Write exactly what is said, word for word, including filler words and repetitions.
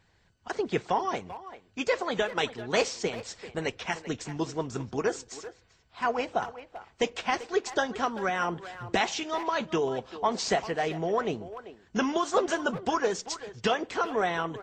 I think you're fine. You definitely don't make less sense than the Catholics, Muslims and Buddhists. However, the Catholics don't come round bashing on my door on Saturday morning. The Muslims and the Buddhists don't come round